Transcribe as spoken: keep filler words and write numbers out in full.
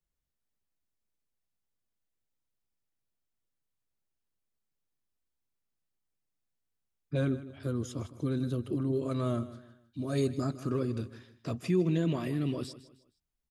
حلو حلو، صح، كل اللي انت بتقوله انا مؤيد معاك في الرأي ده. طب في اغنية معينة مؤثرة